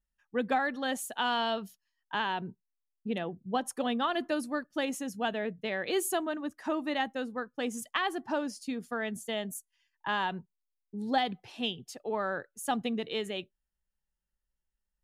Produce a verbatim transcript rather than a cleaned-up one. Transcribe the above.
regardless of, um, you know, what's going on at those workplaces, whether there is someone with COVID at those workplaces, as opposed to, for instance, um, lead paint or something that is a